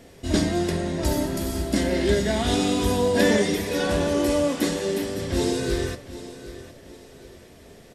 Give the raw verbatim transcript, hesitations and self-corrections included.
There you go. There you go.